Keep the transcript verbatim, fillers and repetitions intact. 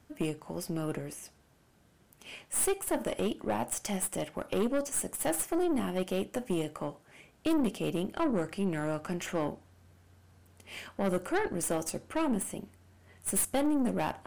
vehicle's motors. Six of the eight rats tested were able to successfully navigate the vehicle, indicating a working neural control. While the current results are promising, suspending the rat